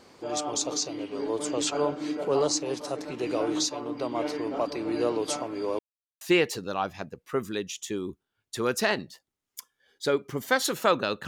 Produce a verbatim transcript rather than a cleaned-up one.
ის მოსახსენებელ ლოცვას, რომ ყველას ერთად კიდე გავიხსენოთ და მათ პატივი და ლოცვა მივა. Theatre that I've had the privilege to to attend. So Professor Fogel